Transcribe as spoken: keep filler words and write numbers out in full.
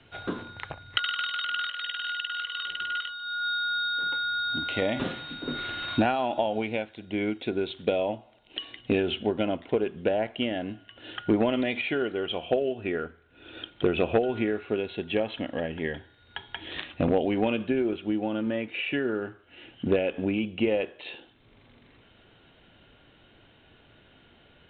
Okay. Now all we have to do to this bell is we're going to put it back in. We want to make sure there's a hole here. There's a hole here for this adjustment right here. And what we want to do is we want to make sure that we get